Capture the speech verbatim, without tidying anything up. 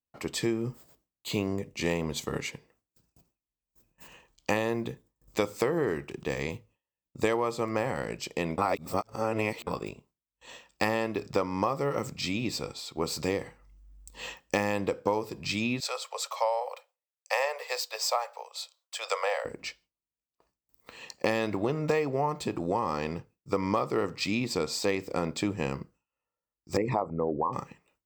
Chapter two, King James Version. And the third day there was a marriage in Galilee, and the mother of Jesus was there. And both Jesus was called and his disciples to the marriage. And when they wanted wine, the mother of Jesus saith unto him, They have no wine.